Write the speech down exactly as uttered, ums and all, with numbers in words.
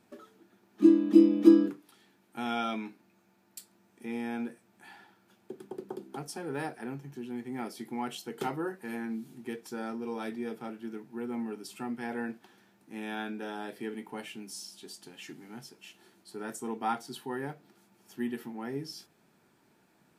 Um, and outside of that, I don't think there's anything else. You can watch the cover and get a little idea of how to do the rhythm or the strum pattern. And uh, if you have any questions, just uh, shoot me a message. So that's little boxes for you, three different ways.